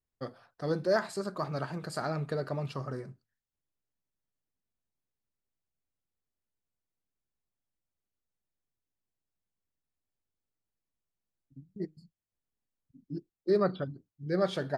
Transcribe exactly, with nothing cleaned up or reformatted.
آه. طب انت ايه احساسك واحنا رايحين كاس عالم كده كمان شهرين؟ ليه ما تشجع ليه ما تشجع